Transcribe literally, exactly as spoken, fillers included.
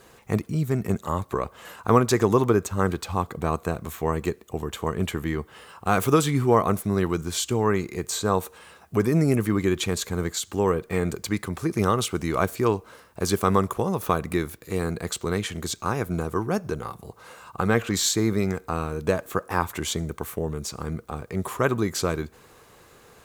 and even an opera. I want to take a little bit of time to talk about that before I get over to our interview. Uh, for those of you who are unfamiliar with the story itself, within the interview we get a chance to kind of explore it, and to be completely honest with you, I feel as if I'm unqualified to give an explanation because I have never read the novel. I'm actually saving uh, that for after seeing the performance. I'm uh, incredibly excited